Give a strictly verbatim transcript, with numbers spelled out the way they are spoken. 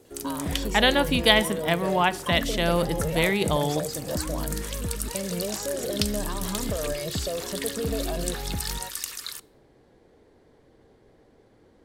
I don't know if you guys have ever watched that show. It's very old. In this one. And this is in the Alhambra range, so typically they're under